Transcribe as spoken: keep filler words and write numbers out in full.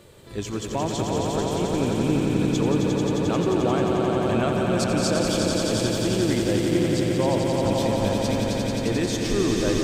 is responsible for keeping the moon in its orbit. Number one, another misconception is the theory that humans evolved from chimpanzees. It is true that